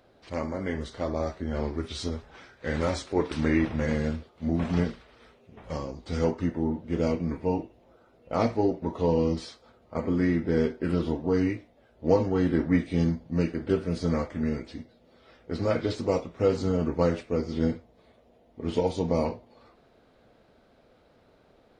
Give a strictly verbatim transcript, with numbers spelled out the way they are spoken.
Hi, my name is Kala Kenyala Richardson, and I support the Made Man movement um, to help people get out and vote. I vote because I believe that it is a way, one way that we can make a difference in our communities. It's not just about the president or the vice president, but it's also about